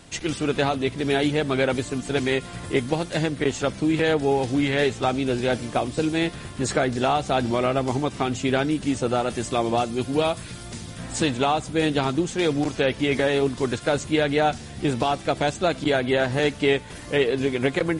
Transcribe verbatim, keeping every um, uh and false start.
मुश्किल सूरत हाल देखने में आई है, मगर अब इस सिलसिले में एक बहुत अहम पेशरफ्त हुई है। वो हुई है इस्लामी नजरियाती काउंसिल में, जिसका इजलास आज मौलाना मोहम्मद खान शीरानी की सदारत इस्लामाबाद में हुआ। इस इजलास में जहां दूसरे अमूर तय किए गए, उनको डिस्कस किया गया। इस बात का फैसला किया गया है कि रिकमेंड